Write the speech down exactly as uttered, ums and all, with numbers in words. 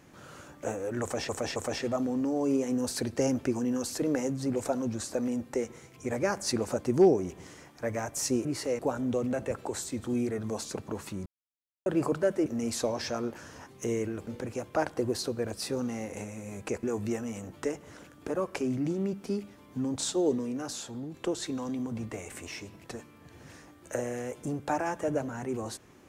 Eh, lo facevamo noi ai nostri tempi con i nostri mezzi, lo fanno giustamente i ragazzi, lo fate voi, ragazzi di sé, quando andate a costituire il vostro profilo. Ricordate nei social, eh, perché a parte questa operazione eh, che è ovviamente, però che i limiti non sono in assoluto sinonimo di deficit. Eh, imparate ad amare i vostri